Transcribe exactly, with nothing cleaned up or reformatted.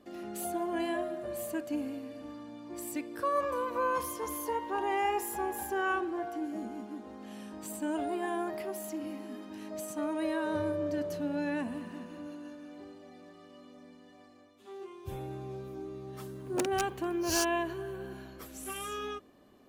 Sans rien se dire, c'est qu'on ne veut se séparer sans ça me dire, sans rien casser, sans rien détruire. La tendresse